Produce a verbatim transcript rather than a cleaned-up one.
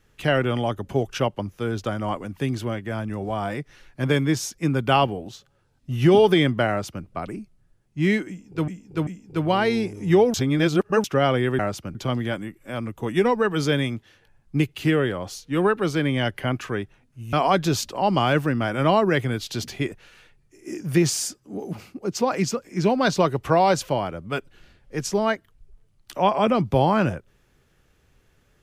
carried on like a pork chop on Thursday night when things weren't going your way, and then this in the doubles, you're the embarrassment, buddy. You the the the way you're singing, there's a Australia every embarrassment time you get out on the court. You're not representing Nick Kyrgios. You're representing our country. I just I'm over him, mate, and I reckon it's just hit this. It's like he's he's almost like a prize fighter, but it's like I, I don't buy in it.